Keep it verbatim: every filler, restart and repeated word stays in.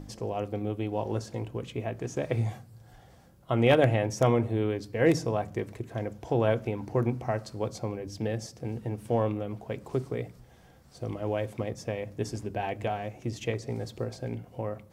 a lot of the movie while listening to what she had to say. On the other hand, someone who is very selective could kind of pull out the important parts of what someone has missed and inform them quite quickly. So my wife might say, this is the bad guy, he's chasing this person, or